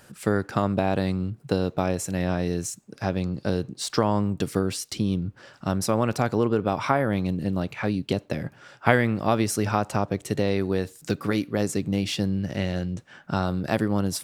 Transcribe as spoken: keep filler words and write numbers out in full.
for combating the bias in A I is having a strong, diverse team. Um, so I want to talk a little bit about hiring and, and like how you get there. Hiring, obviously hot topic today with the Great Resignation, and um, everyone is